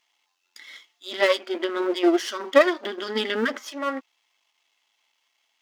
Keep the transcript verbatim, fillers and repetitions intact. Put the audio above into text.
Il a été demandé aux chanteurs de donner le maximum